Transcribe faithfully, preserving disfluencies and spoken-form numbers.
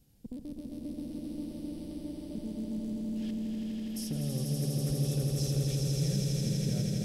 So, look at the precept section here.